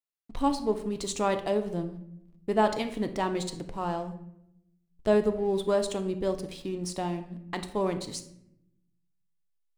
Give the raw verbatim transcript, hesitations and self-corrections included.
Impossible for me to stride over them, without infinite damage to the pile, though the walls were strongly built of hewn stone and four inches